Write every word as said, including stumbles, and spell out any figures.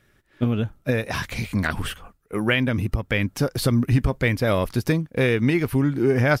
Hvad var det? Øh, jeg kan ikke engang huske. Random hiphop band, som hiphop bands er oftest, ikke? Øh, mega fuld, øh, her